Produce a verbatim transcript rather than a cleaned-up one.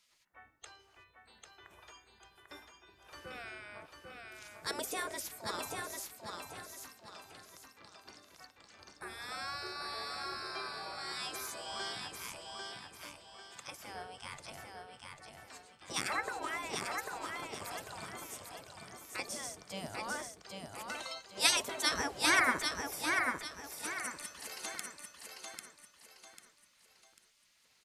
Let me see how this flows. Let me see how this flows. Let me see how this flows. Oh, I see. I see. I see what we gotta do. I see what we gotta do. Yeah, I don't know why. I don't know why. I don't know why. I just do. I just do. Yeah, it turns out it works. Yeah, it turns out it works.